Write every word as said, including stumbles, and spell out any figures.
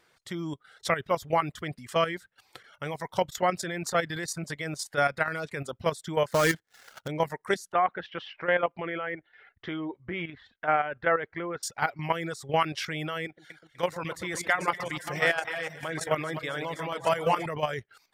two, sorry, plus one twenty-five. I'm going for Cub Swanson inside the distance against uh, Darren Elkins at plus two oh five. I'm going for Chris Dawkins just straight up money line to beat uh, Derek Lewis at minus one thirty-nine. I'm going for Matthias Garmack to beat Fahea minus one ninety. And I'm going for my boy Wonder Boy